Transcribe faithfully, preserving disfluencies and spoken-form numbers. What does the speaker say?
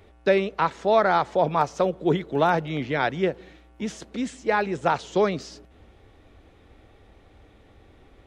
tem, afora a formação curricular de engenharia, especializações